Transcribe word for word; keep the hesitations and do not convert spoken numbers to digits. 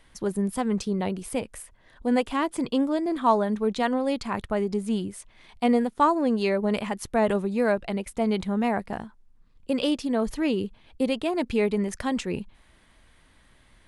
was in seventeen ninety-six, when the cats in England and Holland were generally attacked by the disease, and in the following year when it had spread over Europe and extended to America. In eighteen oh three, it again appeared in this country,